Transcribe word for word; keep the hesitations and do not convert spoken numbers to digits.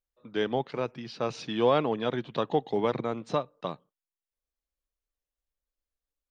demokratizazioan oinarritutako gobernantza da.